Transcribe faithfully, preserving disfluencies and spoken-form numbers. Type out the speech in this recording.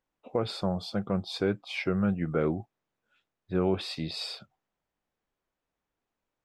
trois cent cinquante-sept chemin du Bahoux, zéro six